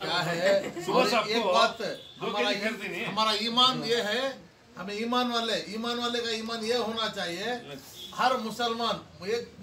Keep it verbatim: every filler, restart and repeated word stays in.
क्या है। एक बात हमारा हमारा ईमान ये है, हमें ईमान वाले ईमान वाले का ईमान ये होना चाहिए, हर मुसलमान एक